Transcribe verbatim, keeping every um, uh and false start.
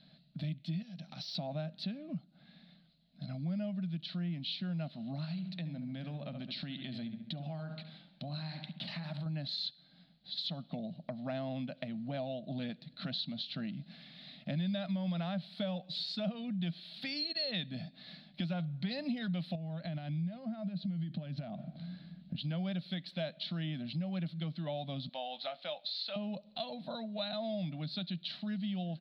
They did. I saw that too. And I went over to the tree, and sure enough, right in the middle of the tree is a dark, black, cavernous circle around a well-lit Christmas tree. And in that moment, I felt so defeated because I've been here before and I know how this movie plays out. There's no way to fix that tree. There's no way to go through all those bulbs. I felt so overwhelmed with such a trivial